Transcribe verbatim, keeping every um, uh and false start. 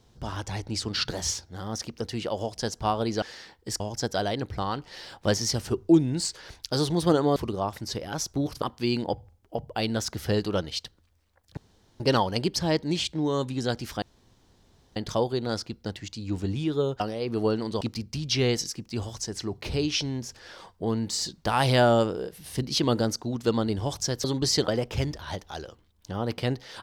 hat halt nicht so einen Stress. Ne? Es gibt natürlich auch Hochzeitspaare, die sagen, ist Hochzeit alleine planen, weil es ist ja für uns, also das muss man immer Fotografen zuerst bucht, abwägen, ob, ob einem das gefällt oder nicht. Genau, und dann gibt es halt nicht nur, wie gesagt, die freien Trauredner, es gibt natürlich die Juweliere, sagen, ey, wir wollen uns auch, es gibt die D Js, es gibt die Hochzeitslocations und daher finde ich immer ganz gut, wenn man den Hochzeits so ein bisschen, weil der kennt halt alle. Ja, der kennt